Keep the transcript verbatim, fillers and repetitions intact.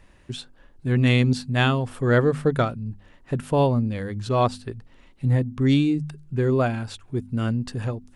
Their names, now forever forgotten, had fallen there exhausted, and had breathed their last with none to help them.